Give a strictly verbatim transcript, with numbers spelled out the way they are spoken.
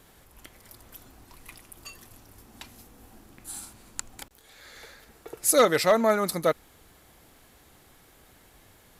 So, wir schauen mal in unseren Dateien.